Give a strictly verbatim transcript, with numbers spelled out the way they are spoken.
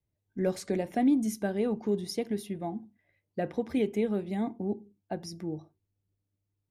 Lorsque la famille disparaît au cours du siècle suivant, la propriété revient aux Habsbourg.